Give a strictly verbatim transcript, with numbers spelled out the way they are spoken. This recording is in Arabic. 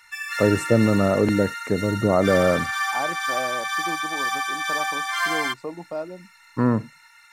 طيب استنى انا اقول لك برضو على. عارف ابتدوا يجيبوا ايرادات امتى بقى؟ خلاص ابتدوا يوصلوا فعلا. امم